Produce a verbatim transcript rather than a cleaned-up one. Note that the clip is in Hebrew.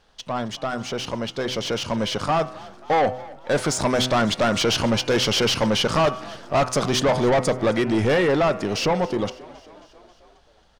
שתיים שתיים שש חמש תשע שש חמש אחת או אפס חמש שתיים שתיים שש חמש תשע שש חמש אחת. רק צריך לשלוח לי וואטסאפ, להגיד לי, היי אלעד, תרשום אותי לש...